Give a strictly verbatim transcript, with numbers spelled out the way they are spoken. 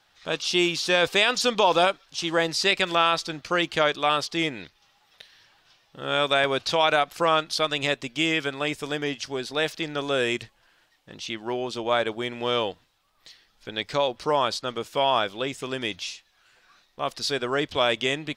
But she's uh, found some bother. She ran second last and Precoat last in. Well, they were tight up front. Something had to give, and Lethal Image was left in the lead. And she roars away to win well. For Nicole Price, number five, Lethal Image. Love to see the replay again.